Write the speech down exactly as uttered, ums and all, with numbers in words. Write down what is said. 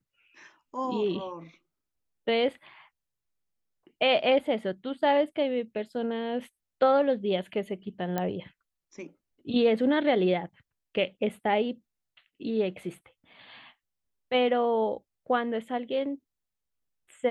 Y Horror. entonces, e- es eso, tú sabes que hay personas todos los días que se quitan la vida Sí. y es una realidad que está ahí y existe. Pero cuando es alguien